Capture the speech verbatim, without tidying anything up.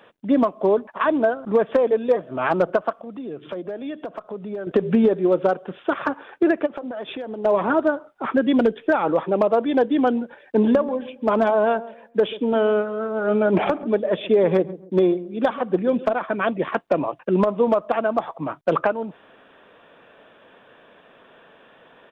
ديما نقول عندنا الوسائل اللازمه، عندنا التفقديه الصيدليه، التفقديه الطبيه بوزاره الصحه. اذا كان فما اشياء من النوع هذا احنا ديما نتفاعل، واحنا ماذا بينا ديما نلوج معناها باش نحكم الاشياء هذه. الى حد اليوم صراحه ما عندي حتى معه. المنظومه بتاعنا محكمه، القانون